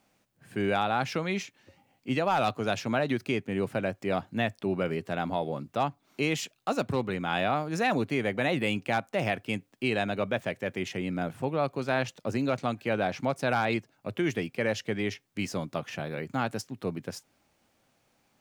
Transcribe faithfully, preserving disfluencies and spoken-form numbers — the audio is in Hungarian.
főállásom is, így a vállalkozásommal együtt két millió feletti a nettó bevételem havonta, és az a problémája, hogy az elmúlt években egyre inkább teherként élem meg a befektetéseimmel foglalkozást, az ingatlankiadás maceráit, a tőzsdei kereskedés viszontagságait. Na hát ezt utóbbit, ezt